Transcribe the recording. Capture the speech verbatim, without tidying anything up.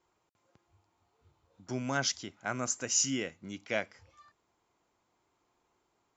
бумажки анастасия никак